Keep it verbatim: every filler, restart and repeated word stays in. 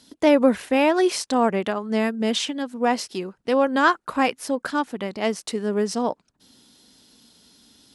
They were fairly started on their mission of rescue. They were not quite so confident as to the result.